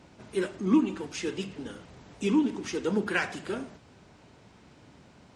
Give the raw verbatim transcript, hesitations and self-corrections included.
era l'única opció digna i l'única opció democràtica